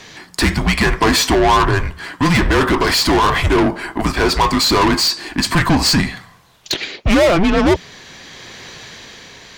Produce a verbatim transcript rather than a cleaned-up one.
take the weekend by storm and really America by storm, you know, over the past month or so. It's it's pretty cool to see. Yeah, I mean, I love